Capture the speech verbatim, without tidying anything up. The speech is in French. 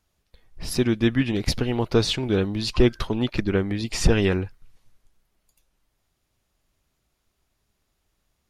C'est le début d'une expérimentation de la musique électronique et de la musique sérielle.